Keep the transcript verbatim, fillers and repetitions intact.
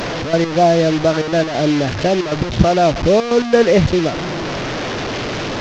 ولذا ينبغي لنا أن نهتم بالصلاة كل الاهتمام.